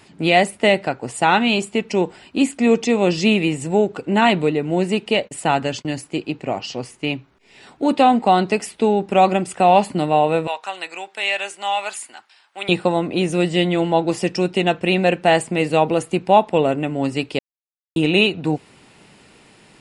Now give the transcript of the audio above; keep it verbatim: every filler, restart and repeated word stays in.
jeste, kako sami ističu, isključivo živi zvuk najbolje muzike sadašnjosti i prošlosti. U tom kontekstu programska osnova ove vokalne grupe je raznovrsna. U njihovom izvođenju mogu se čuti, na primer, pesme iz oblasti popularne muzike ili duhovne